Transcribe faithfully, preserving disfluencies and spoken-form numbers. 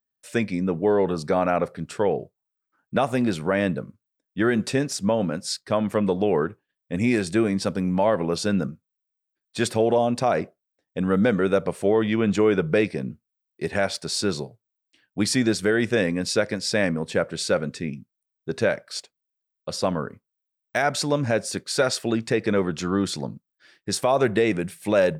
thinking the world has gone out of control. Nothing is random. Your intense moments come from the Lord, and He is doing something marvelous in them. Just hold on tight and remember that before you enjoy the bacon, it has to sizzle. We see this very thing in Second Samuel chapter seventeen. The text, a summary. Absalom had successfully taken over Jerusalem. His father David fled